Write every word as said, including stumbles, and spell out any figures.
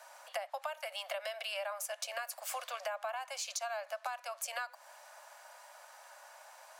O parte dintre membrii erau însărcinați cu furtul de aparate și cealaltă parte obținea